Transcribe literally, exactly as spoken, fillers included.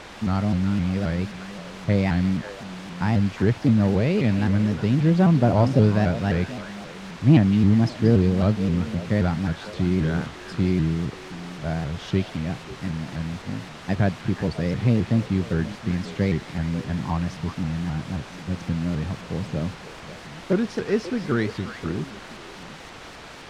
not only like, hey, I'm I'm drifting away and I'm in the danger zone, but also that like, man, you must really love me if you care that much to yeah. to uh, shake me up. And, and I've had people say, hey, thank you for just being straight and, and honest with me, and that, that's that's been really helpful. So, but it's it's the grace of truth.